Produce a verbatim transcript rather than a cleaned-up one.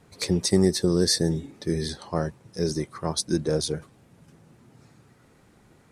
He continued to listen to his heart as they crossed the desert.